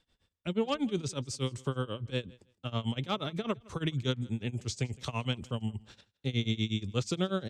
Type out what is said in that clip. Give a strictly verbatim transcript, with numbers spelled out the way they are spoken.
I've been wanting to do this episode for a bit. Um, I got I got a pretty good and interesting comment from a listener,